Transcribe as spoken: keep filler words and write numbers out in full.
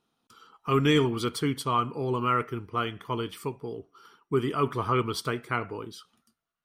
O'Neal was a two-time All-American playing college football with the Oklahoma State Cowboys.